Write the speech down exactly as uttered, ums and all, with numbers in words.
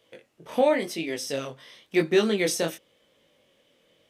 pouring into yourself, you're building yourself